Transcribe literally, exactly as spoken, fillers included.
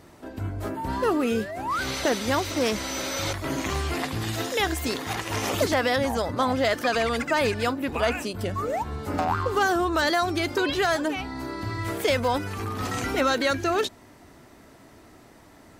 Oui, t'as bien fait. Merci. J'avais raison, manger à travers une paille est bien plus pratique. Waouh, ma langue est toute jaune. C'est bon. Et moi bientôt...